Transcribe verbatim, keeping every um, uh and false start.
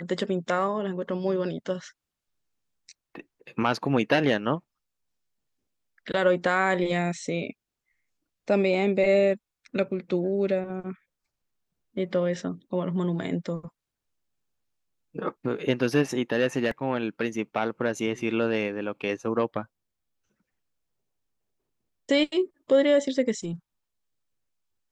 el techo pintado, las encuentro muy bonitas. Más como Italia, ¿no? Claro, Italia, sí. También ver la cultura y todo eso, como los monumentos. No, entonces Italia sería como el principal, por así decirlo, de, de lo que es Europa. Sí, podría decirse que sí.